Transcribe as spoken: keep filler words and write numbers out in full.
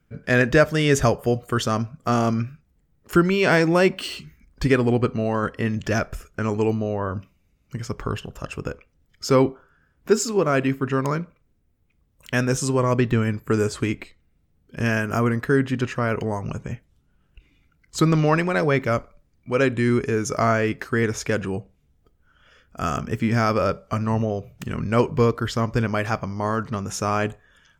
and it definitely is helpful for some. Um, for me, I like to get a little bit more in depth and a little more, I guess, a personal touch with it. So this is what I do for journaling, and this is what I'll be doing for this week. And I would encourage you to try it along with me. So in the morning when I wake up, what I do is I create a schedule. Um, if you have a, a normal, you know, notebook or something, it might have a margin on the side.